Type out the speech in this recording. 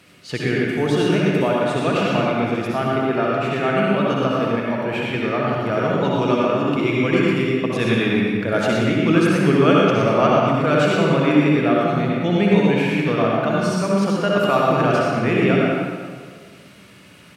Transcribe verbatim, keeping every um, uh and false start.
Security forces ने इतवार की सुबह शुमाली वज़ीरिस्तान के इलाके शेरानी और दत्ताखेल में ऑपरेशन के दौरान हथियारों और गोला बारूद की एक बड़ी खेप कब्जे में ले ली। कराची में भी पुलिस ने गुलबर्ग, जोराबाद, कराची और मलीर के इलाकों में कोम्बिंग ऑपरेशन के दौरान कम से कम सत्तर अफराद को हिरासत में ले लिया।